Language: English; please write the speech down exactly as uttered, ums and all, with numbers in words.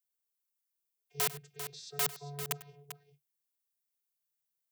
It's been so far away.